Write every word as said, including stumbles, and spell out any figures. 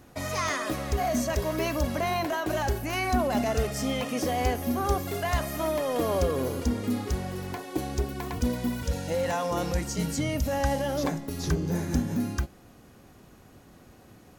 Deixa comigo, Brenda Brasil, a garotinha que já é sucesso. Era uma noite de verão,